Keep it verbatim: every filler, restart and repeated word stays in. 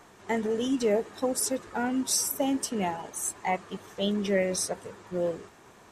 And the leader posted armed sentinels at the fringes of the grove.